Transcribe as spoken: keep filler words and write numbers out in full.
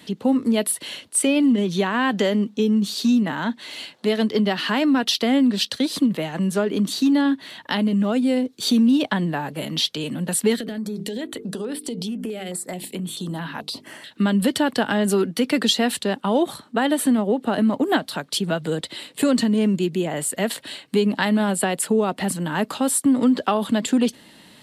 Die pumpen jetzt zehn Milliarden in China. Während in der Heimat Stellen gestrichen werden, soll in China eine neue Chemieanlage entstehen. Und das wäre dann die drittgrößte, die B A S F in China hat. Man witterte also dicke Geschäfte, auch weil es in Europa immer unattraktiver wird für Unternehmen wie B A S F, wegen einerseits hoher Personalkosten und auch natürlich